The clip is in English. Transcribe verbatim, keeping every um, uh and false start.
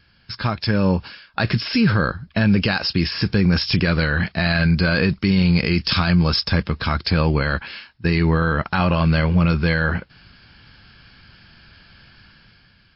This cocktail, I could see her and the Gatsby sipping this together, and uh, it being a timeless type of cocktail where they were out on their one of their